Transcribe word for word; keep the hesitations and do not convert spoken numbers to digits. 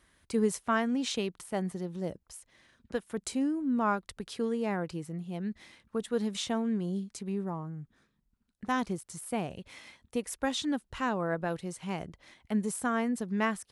to his finely shaped, sensitive lips, but for two marked peculiarities in him which would have shown me to be wrong. That is to say, the expression of power about his head, and the signs of masculine